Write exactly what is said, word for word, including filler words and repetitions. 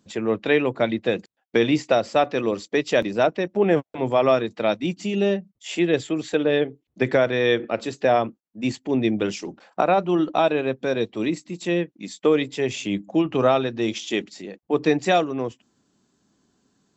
celor trei localități pe lista satelor specializate, punem în valoare tradițiile și resursele de care acestea dispun din belșug. Aradul are repere turistice, istorice și culturale de excepție. Potențialul nostru